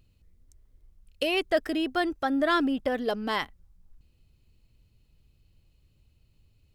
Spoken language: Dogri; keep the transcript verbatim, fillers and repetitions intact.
एह् तकरीबन पंदरां मीटर लम्मा ऐ।